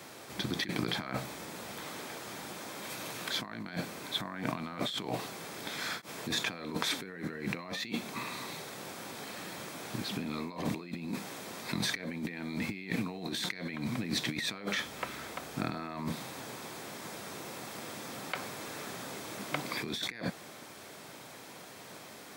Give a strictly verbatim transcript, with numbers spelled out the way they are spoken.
to the tip of the toe. Sorry mate, sorry, I know it's sore. This toe looks very, very dicey. There's been a lot of bleeding and scabbing down here, and all this scabbing needs to be soaked. Um, it was scab